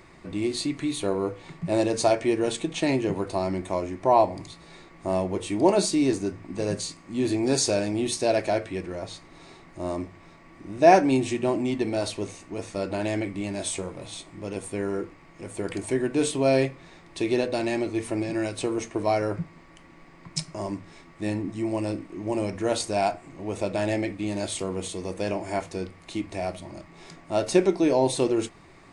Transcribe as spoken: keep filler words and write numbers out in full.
D H C P server, and that its I P address could change over time and cause you problems. Uh, what you want to see is that, that it's using this setting, use static I P address. Um, that means you don't need to mess with, with uh, dynamic D N S service. But if they're, if they're configured this way to get it dynamically from the internet service provider, um, then you want to want to address that with a dynamic D N S service so that they don't have to keep tabs on it. Uh, typically also there's